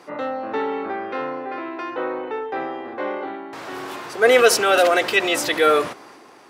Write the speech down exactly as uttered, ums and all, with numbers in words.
So many of us know that when a kid needs to go